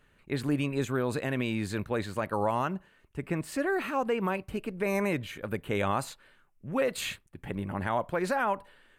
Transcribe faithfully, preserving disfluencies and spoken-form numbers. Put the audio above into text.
is leading Israel's enemies in places like Iran to consider how they might take advantage of the chaos, which, depending on how it plays out,